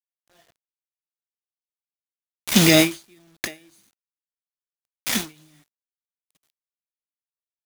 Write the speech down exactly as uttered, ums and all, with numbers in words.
Guys, yun guys.